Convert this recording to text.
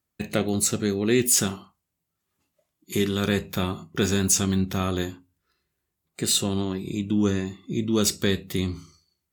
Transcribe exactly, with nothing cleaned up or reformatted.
retta consapevolezza e la retta presenza mentale, che sono i due, i due aspetti